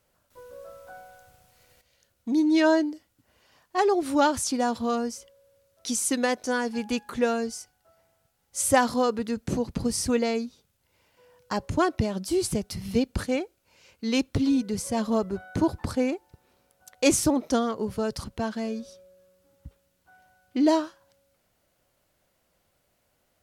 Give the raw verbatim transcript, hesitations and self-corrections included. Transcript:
Mignonne, allons voir si la rose, qui ce matin avait déclose sa robe de pourpre au soleil, a point perdu cette véprée, les plis de sa robe pourprée et son teint au vôtre pareil. Là,